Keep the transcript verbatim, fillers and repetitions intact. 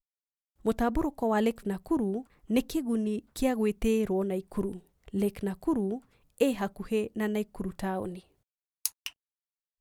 Mũtambũrũko wa Lake Nakuru nĩ kĩguni kĩa gwĩtĩĩrwo Nakuru. Lake Nakuru ĩ hakuhĩ na Nakuru taũni.